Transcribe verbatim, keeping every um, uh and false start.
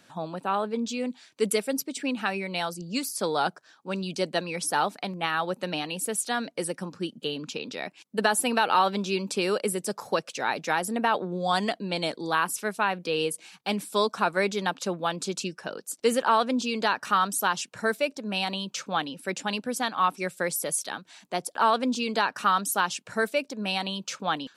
home with Olive and June, the difference between how your nails used to look when you did them yourself and now with the Mani system is a complete game changer. The best thing about Olive and June too is it's a quick dry. It dries in about one minute, lasts for five days, and full coverage in up to one to two coats. Visit oliveandjune.com slash perfectmani20 for twenty percent off your first system. That's oliveandjune.com slash perfectmani20.